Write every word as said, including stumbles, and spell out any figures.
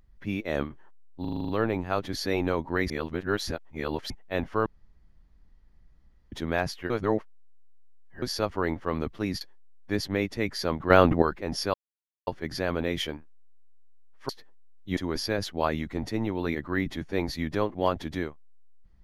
P M, learning how to say no grace and firm to master her suffering from the pleased. This may take some groundwork and self-examination. First, you to assess why you continually agree to things you don't want to do.